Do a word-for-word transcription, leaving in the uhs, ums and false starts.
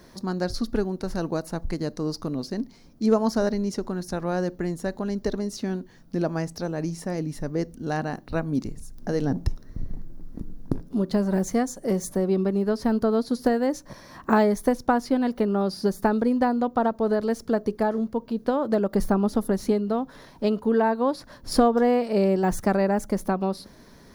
mandar sus preguntas al WhatsApp que ya todos conocen y vamos a dar inicio con nuestra rueda de prensa con la intervención de la maestra Larisa Elizabeth Lara Ramírez. Adelante. Muchas gracias. Este, bienvenidos sean todos ustedes a este espacio en el que nos están brindando para poderles platicar un poquito de lo que estamos ofreciendo en Q-Lagos sobre eh, las carreras que estamos